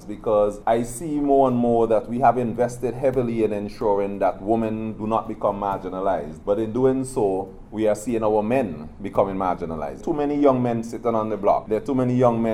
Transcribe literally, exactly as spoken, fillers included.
because I see more and more that we have invested heavily in ensuring that women do not become marginalized. But in doing so, we are seeing our men becoming marginalized. Too many young men sitting on the block. There are too many young men